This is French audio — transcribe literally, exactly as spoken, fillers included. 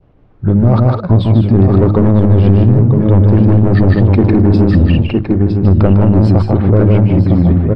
Le marque consultait les documents d'origine dont témoignent aujourd'hui quelques vestiges, notamment des sarcophages exhumés.